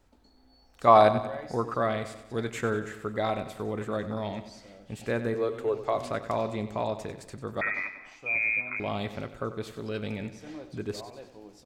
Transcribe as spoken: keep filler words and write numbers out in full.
God or Christ or the church for guidance for what is right and wrong. Instead, they look toward pop psychology and politics to provide life and a purpose for living in the dis-